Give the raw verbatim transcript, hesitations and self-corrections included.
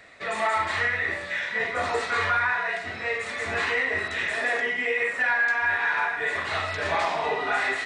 Make the host ride like she made me in the dentist. And let me get inside. I've been hustling my whole life.